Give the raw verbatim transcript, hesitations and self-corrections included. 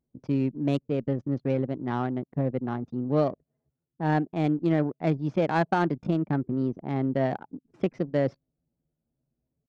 to make their business relevant now in a COVID nineteen world. Um, and, you know, as you said, I founded ten companies, and uh, six of those